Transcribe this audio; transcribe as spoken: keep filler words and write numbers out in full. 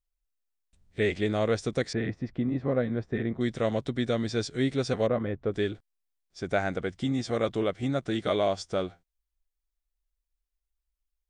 Reeglina arvestatakse Eestis kinnisvarainvesteeringuid raamatupidamises õiglase vara meetodil. See tähendab, et kinnisvara tuleb hinnata igal aastal.